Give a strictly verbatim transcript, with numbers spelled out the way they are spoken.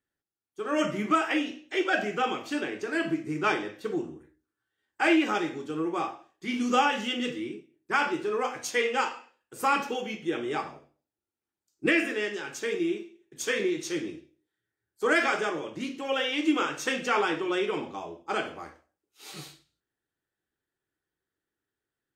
ကျွန်တော်တို့ဒီဘက်အဲ့အဲ့ဘက်ဒေသမှာဖြစ်နိုင်ကျွန်တော်ဒေသကြီးလည်းဖြစ်ဖို့လိုတယ်အဲ့ဒီဟာတွေကိုကျွန်တော်တို့ကဒီလူသားအရင်းမြစ်တွေဒါပြင်ကျွန်တော်တို့အချိန်ကအစားထိုးပြီးပြန်မရအောင်နေ့စဉ်နဲ့ညအချိန်ကြီးအချိန်ကြီးအချိန်ကြီးဆိုတဲ့အခါကျတော့ဒီတော်လိုင်းရေးကြီးမှာအချိန်ကြလိုက်တော်လိုင်းရေးတော့မကောင်းဘူးအဲ့ဒါတပိုင်း